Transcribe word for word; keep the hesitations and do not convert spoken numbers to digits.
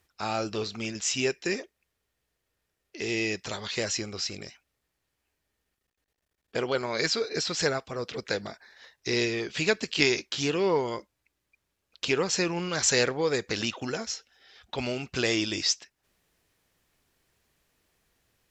al dos mil siete eh, trabajé haciendo cine. Pero bueno, eso, eso será para otro tema. Eh, fíjate que quiero, quiero hacer un acervo de películas como un playlist.